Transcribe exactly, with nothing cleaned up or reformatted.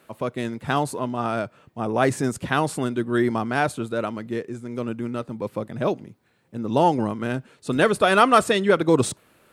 a fucking counsel, my my licensed counseling degree, my master's that I'm gonna get isn't gonna do nothing but fucking help me in the long run, man. So never start. And I'm not saying you have to go to school